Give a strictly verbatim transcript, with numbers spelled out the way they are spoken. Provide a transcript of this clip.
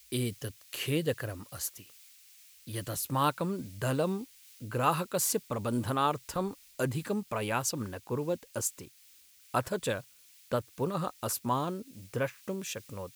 एतत् खेदकरम् अस्ति यत् अस्माकं दलं ग्राहकस्य प्रबन्धनार्थम् अधिकं प्रयासं न कुर्वद् अस्ति, अथ च तत् पुनः अस्मान् द्रष्टुं शक्नोति।